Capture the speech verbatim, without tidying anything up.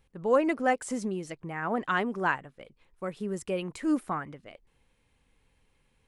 The boy neglects his music now, and I'm glad of it, for he was getting too fond of it.